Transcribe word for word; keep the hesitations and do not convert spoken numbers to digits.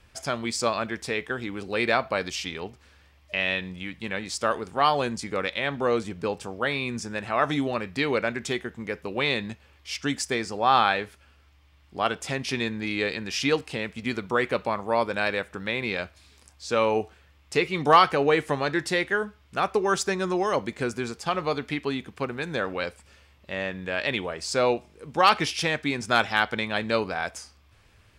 Last time we saw Undertaker, he was laid out by the Shield. And, you you know, you start with Rollins, you go to Ambrose, you build to Reigns, and then however you want to do it, Undertaker can get the win, streak stays alive. A lot of tension in the uh, in the Shield camp. You do the breakup on Raw the night after Mania. So taking Brock away from Undertaker, not the worst thing in the world, because there's a ton of other people you could put him in there with. And uh, anyway, so Brock as champion's not happening. I know that.